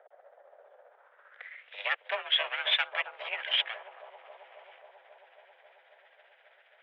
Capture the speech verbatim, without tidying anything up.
Я тоже ваша поддержка.